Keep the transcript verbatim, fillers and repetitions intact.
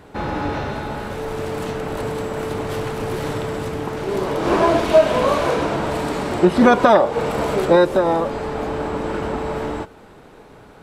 後ろと、えっと